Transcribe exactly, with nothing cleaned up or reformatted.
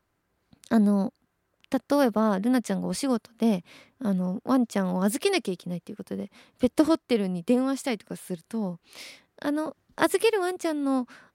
あの例えばルナちゃんがお仕事であのワンちゃんを預けなきゃいけないということでペットホテルに電話したりとかすると、あの預けるワンちゃんの